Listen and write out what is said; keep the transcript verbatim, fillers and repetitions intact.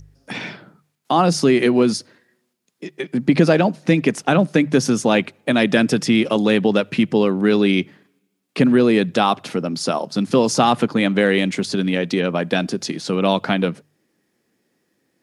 honestly, it was it, because I don't think it's, I don't think this is like an identity, a label that people are really, can really adopt for themselves. And philosophically, I'm very interested in the idea of identity. So it all kind of